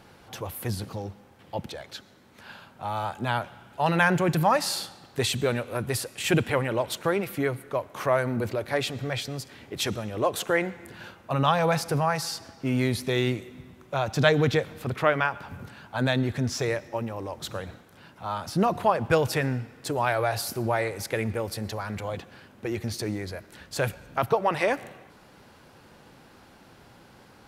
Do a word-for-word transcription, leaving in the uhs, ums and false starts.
to a physical object. Uh, now, on an Android device, this should, be on your, uh, this should appear on your lock screen. If you've got Chrome with location permissions, it should be on your lock screen. On an iOS device, you use the uh, Today widget for the Chrome app, and then you can see it on your lock screen. Uh, so not quite built in to iOS the way it's getting built into Android, but you can still use it. So if, I've got one here.